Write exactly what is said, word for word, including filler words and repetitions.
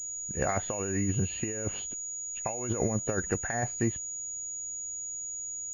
Yeah, I saw that they're using shifts, always at one-third capacity.